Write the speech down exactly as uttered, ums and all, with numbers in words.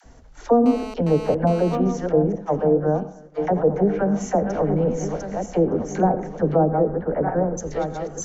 Firms in the technology space, however, have a different set of needs they would like the budget to address.